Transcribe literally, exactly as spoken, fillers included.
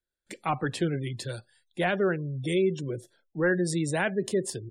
opportunity to gather and engage with rare disease advocates and